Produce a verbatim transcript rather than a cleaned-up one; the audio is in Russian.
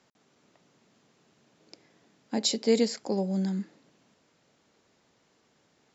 а четыре с клоуном